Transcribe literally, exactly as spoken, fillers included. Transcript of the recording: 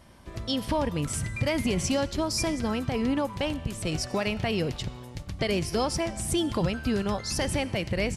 Informes tres uno ocho, seis nueve uno, dos seis cuatro ocho, tres uno dos, cinco dos uno, seis tres